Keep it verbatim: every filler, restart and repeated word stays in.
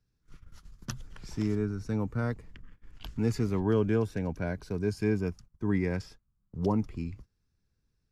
See, it is a single pack. And this is a real deal single pack. So this is a three S one P.